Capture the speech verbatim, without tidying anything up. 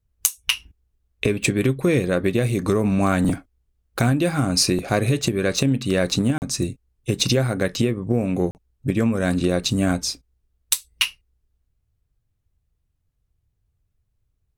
Ebicu birikwera biri ahaiguru omu mwanya, kandi ahansi hariho ekibira ky'emiti ya kinyaatsi ekiri ahagati y'ebibungo biri omu rangi ya kinyaatsi.